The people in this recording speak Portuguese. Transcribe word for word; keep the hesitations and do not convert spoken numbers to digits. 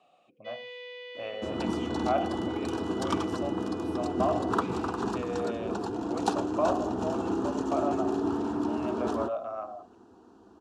né? É, esses churrascos que eu vejo hoje são de São Paulo, é, ou de São Paulo ou no Paraná. Não lembro agora a,